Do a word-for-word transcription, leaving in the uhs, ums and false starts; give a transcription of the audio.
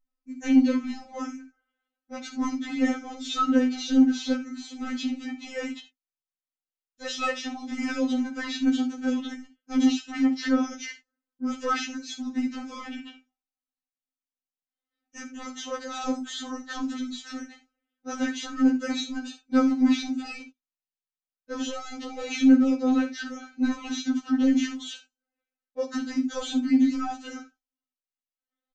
Behind the real one. At one p m on Sunday, December seventh, nineteen fifty-eight. This lecture will be held in the basement of the building and is free of charge. Refreshments will be provided. It looks like a hoax or a confidence trick. A lecture in the basement, no admission fee. There's no information about the lecturer, no list of credentials. What could they possibly be after?